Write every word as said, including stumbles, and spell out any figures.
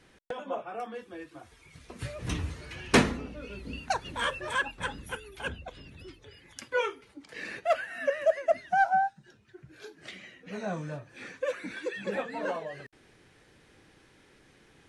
Yapma, haram etme etme. Ulan ulan. Yapma lan.